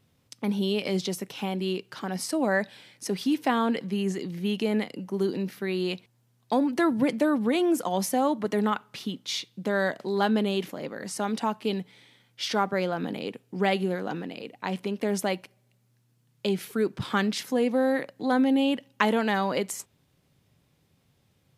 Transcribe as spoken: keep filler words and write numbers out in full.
and he is just a candy connoisseur. So he found these vegan, gluten-free, um, they're, they're rings also, but they're not peach. They're lemonade flavors. So I'm talking strawberry lemonade, regular lemonade. I think there's like a fruit punch flavor lemonade. I don't know. It's